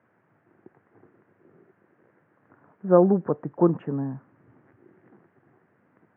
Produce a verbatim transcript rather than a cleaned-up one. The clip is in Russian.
Залупа ты конченая.